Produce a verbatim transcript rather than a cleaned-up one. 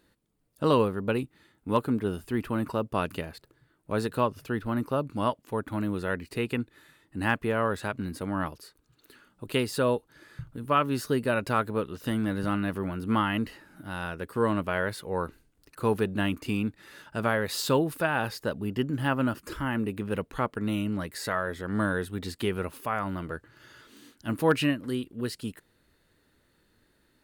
Hello everybody, and welcome to the three twenty Club podcast. Why is it called the three twenty Club? Well, four twenty was already taken, and happy hour is happening somewhere else. Okay, so we've obviously got to talk about the thing that is on everyone's mind, uh, the coronavirus, or covid nineteen, a virus so fast that we didn't have enough time to give it a proper name like SARS or MERS. We just gave it a file number. Unfortunately, whiskey